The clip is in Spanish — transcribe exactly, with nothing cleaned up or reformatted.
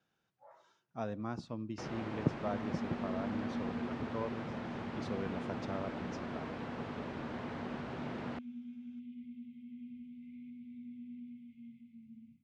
Además son visibles varias espadañas sobre las torres y sobre la fachada principal.